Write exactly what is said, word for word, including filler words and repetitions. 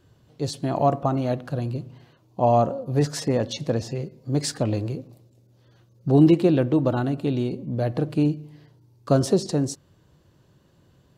इसमें और पानी ऐड करेंगे और विस्क से अच्छी तरह से मिक्स कर लेंगे। बूंदी के लड्डू बनाने के लिए बैटर की कंसिस्टेंसी